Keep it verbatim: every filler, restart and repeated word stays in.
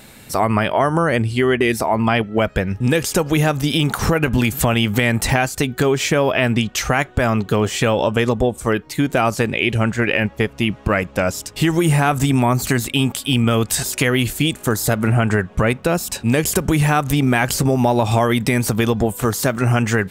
on my armor, and here it is on my weapon. Next up, we have the incredibly funny Fantastic Ghost Shell and the Trackbound Ghost Shell, available for two thousand eight hundred fifty Bright Dust. Here we have the Monsters Incorporated emote Scary Feet for seven hundred Bright Dust. Next up, we have the Maximal Malahari dance, available for seven hundred